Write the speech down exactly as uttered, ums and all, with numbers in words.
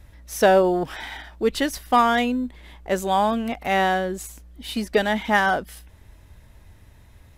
So, which is fine as long as she's gonna have